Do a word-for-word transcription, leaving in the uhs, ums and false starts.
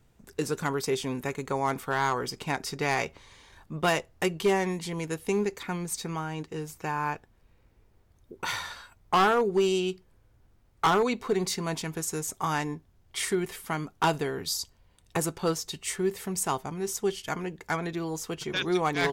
is a conversation that could go on for hours. It can't today. But again, Jimmy, the thing that comes to mind is that are we are we putting too much emphasis on truth from others as opposed to truth from self? I'm going to switch. I'm going to I'm going to do a little switcheroo on you.